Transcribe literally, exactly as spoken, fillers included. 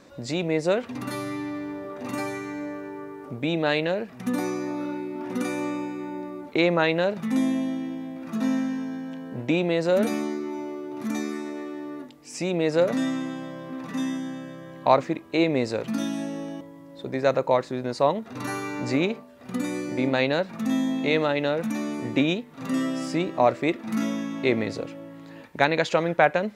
G major, B minor, A minor, D major, C major और फिर A major. So these are the chords used in the song. G, B minor, A minor, D, C और फिर A major. गाने का strumming pattern